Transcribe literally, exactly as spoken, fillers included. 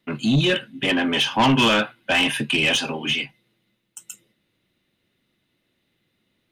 In jier binne mishannele by in ferkearsrûzje.